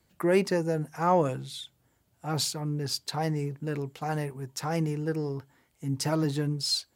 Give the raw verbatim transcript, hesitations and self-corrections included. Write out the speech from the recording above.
greater than ours, us on this tiny little planet with tiny little intelligence